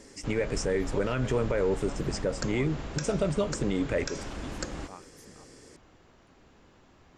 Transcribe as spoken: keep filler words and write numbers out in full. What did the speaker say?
New episodes when I'm joined by authors to discuss new and sometimes not so new papers.